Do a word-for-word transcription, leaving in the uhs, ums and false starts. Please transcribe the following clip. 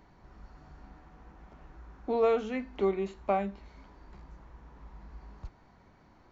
уложить толи спать